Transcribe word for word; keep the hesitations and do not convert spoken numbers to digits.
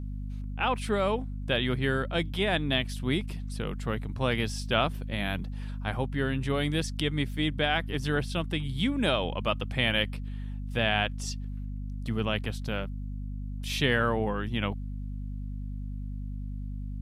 outro that you'll hear again next week, so Troy can plug his stuff, and I hope you're enjoying this. Give me feedback. Is there something you know about the Panic that you would like us to share, or, you know,